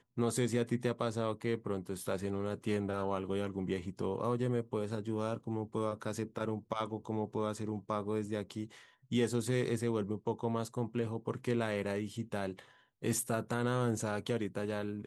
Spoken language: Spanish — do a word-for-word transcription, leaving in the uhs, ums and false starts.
No sé si a ti te ha pasado que de pronto estás en una tienda o algo y algún viejito, "Ah, oye, ¿me puedes ayudar? ¿Cómo puedo acá aceptar un pago? ¿Cómo puedo hacer un pago desde aquí?" Y eso se, se vuelve un poco más complejo porque la era digital está tan avanzada que ahorita ya el,